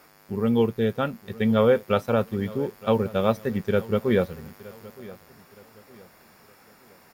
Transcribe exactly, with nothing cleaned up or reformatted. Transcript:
Hurrengo urteetan etengabe plazaratu ditu haur eta gazte literaturako idazlanak.